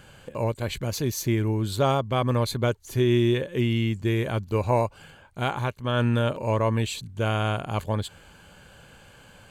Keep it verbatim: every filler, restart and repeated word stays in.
آتشبس سی روزه به مناسبت عید الضحی حتما آرامش در افغانستان